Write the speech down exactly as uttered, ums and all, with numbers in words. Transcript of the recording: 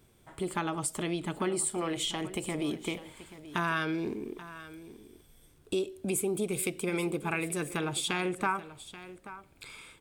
applica alla vostra vita, quali sono le scelte che avete, um, e vi sentite effettivamente paralizzati dalla scelta,